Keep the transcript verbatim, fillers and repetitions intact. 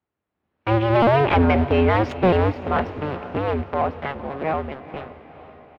Engineering and maintenance skills must be reinforced and well maintained.